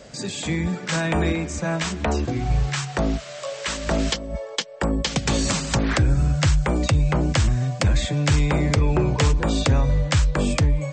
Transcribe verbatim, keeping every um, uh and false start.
思绪还没暂停，客厅要是你如果不笑